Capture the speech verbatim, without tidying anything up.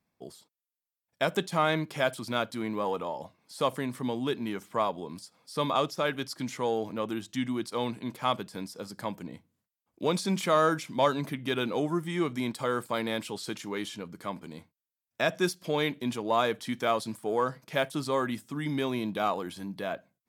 At the time, Cats was not doing well at all, suffering from a litany of problems, some outside of its control and others due to its own incompetence as a company. Once in charge, Martin could get an overview of the entire financial situation of the company. At this point, in July of two thousand four, Cats was already three million dollars in debt.